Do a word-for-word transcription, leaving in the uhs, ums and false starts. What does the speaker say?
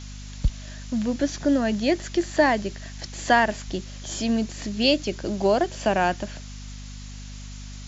Выпускной детский садик в Царский, Семицветик, город Саратов.